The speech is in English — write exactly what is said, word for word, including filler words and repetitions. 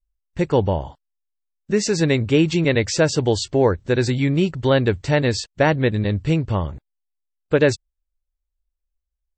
Pickleball. This is an engaging and accessible sport that is a unique blend of tennis, badminton and ping pong. But as